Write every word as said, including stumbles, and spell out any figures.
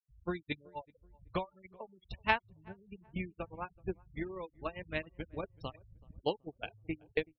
freezing raw, garnering almost half a million views on Alaska's Bureau of Land Management website. Locals asking if